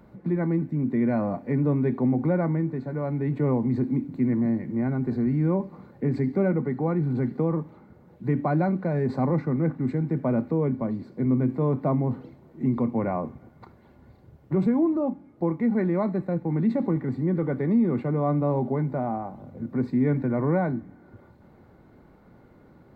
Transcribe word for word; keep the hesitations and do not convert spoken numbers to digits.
plenamente integrada, en donde, como claramente ya lo han dicho mis, mis, quienes me, me han antecedido, el sector agropecuario es un sector de palanca de desarrollo no excluyente para todo el país, en donde todos estamos incorporados. Lo segundo, ¿por qué es relevante esta Expo Melilla? Por el crecimiento que ha tenido, ya lo han dado cuenta el presidente de la Rural.